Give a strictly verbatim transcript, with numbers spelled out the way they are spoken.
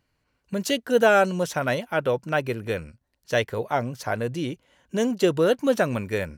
मोनसे गोदान मोसानाय आदब नागिरगोन जायखौ आं सानो दि नों जोबोद मोजां मोनगोन।